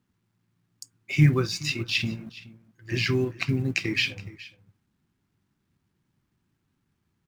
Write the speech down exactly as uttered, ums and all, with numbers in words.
He was teaching visual communication.